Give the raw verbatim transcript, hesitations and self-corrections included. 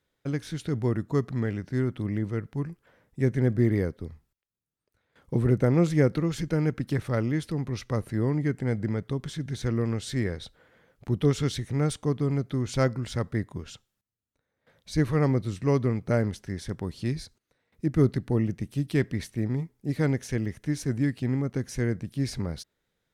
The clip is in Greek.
διάλεξη στο εμπορικό επιμελητήριο του Λίβερπουλ για την εμπειρία του. Ο Βρετανός γιατρός ήταν επικεφαλής των προσπαθειών για την αντιμετώπιση της ελονοσίας, που τόσο συχνά σκότωνε τους Άγγλους απίκους. Σύμφωνα με τους London Times της εποχής, είπε ότι πολιτική και επιστήμη είχαν εξελιχθεί σε δύο κινήματα εξαιρετικής σημασίας.